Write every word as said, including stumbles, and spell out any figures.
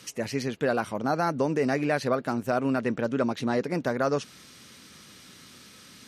Así se espera la jornada, donde en Águila se va a alcanzar una temperatura máxima de treinta grados.